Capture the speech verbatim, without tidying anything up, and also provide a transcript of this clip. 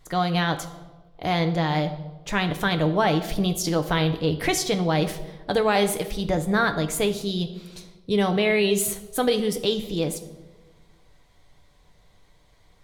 going out and uh, trying to find a wife, he needs to go find a Christian wife. Otherwise, if he does not, like say he, you know, marries somebody who's atheist,